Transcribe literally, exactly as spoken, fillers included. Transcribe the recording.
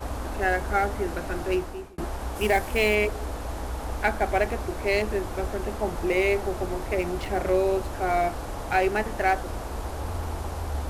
quedar acá sí es bastante difícil. Mira que acá para que tú quedes es bastante complejo, como que hay mucha rosca, hay maltrato.